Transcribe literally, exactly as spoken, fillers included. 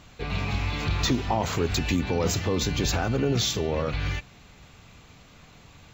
to offer it to people as opposed to just have it in a store